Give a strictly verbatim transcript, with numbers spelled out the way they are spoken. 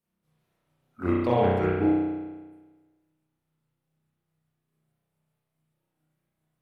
Le temps était beau.